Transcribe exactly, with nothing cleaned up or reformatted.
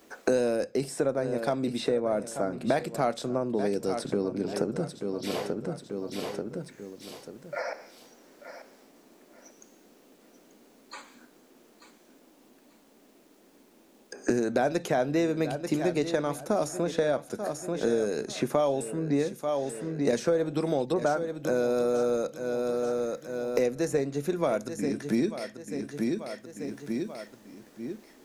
Ee, ekstradan yakan bir bir şey vardı sanki. Belki tarçından dolayı da hatırlıyor olabilirim tabii de. Hatırlıyor olabilirim tabii de. Hatırlıyor olabilirim tabii de. Hatırlıyor olabilirim tabii de. Ben de kendi evime ben gittiğimde kendi geçen hafta aslında şey yaptık. Aslında şey yaptık. Ee, şifa olsun diye. Şifa olsun diye. Ya şöyle bir durum oldu. Ya ben bir durum oldu. E, e, evde zencefil vardı, zencefil büyük büyük. Vardı, büyük büyük. Vardı, büyük büyük. Büyük büyük.